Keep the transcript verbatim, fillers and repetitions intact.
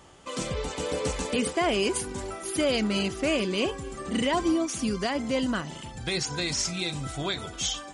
Esta es C M F L Radio Ciudad del Mar. Desde Cienfuegos,